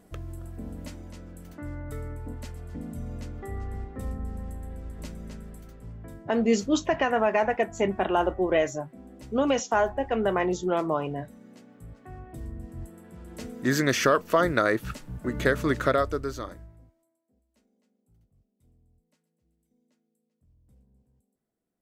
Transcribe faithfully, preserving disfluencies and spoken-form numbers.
Em disgusta cada vegada que et sent parlar de pobresa. Només falta que em demanis una almoina. Using a sharp, fine knife, we carefully cut out the design.